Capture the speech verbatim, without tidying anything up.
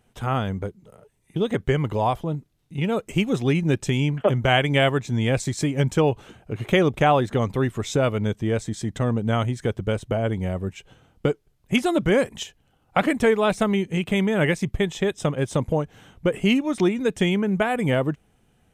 time, but you look at Ben McLaughlin. You know, he was leading the team in batting average in the S E C until uh, Caleb Callie's gone three for seven at the S E C tournament. Now he's got the best batting average, but he's on the bench. I couldn't tell you the last time he, he came in. I guess he pinch hit some at some point, but he was leading the team in batting average.